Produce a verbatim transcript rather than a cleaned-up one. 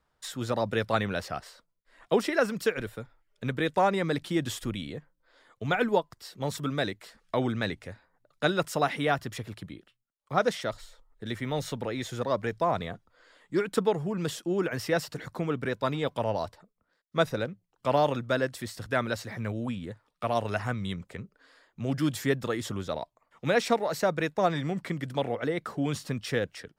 وزراء بريطانيا من الأساس. أول شيء لازم تعرفه أن بريطانيا ملكية دستورية، ومع الوقت منصب الملك أو الملكة قلت صلاحياته بشكل كبير، وهذا الشخص اللي في منصب رئيس وزراء بريطانيا يعتبر هو المسؤول عن سياسة الحكومة البريطانية وقراراتها. مثلا قرار البلد في استخدام الأسلحة النووية، قرار الأهم يمكن، موجود في يد رئيس الوزراء. ومن أشهر رؤساء بريطانيا اللي ممكن قد مروا عليك هو وينستون تشرشل،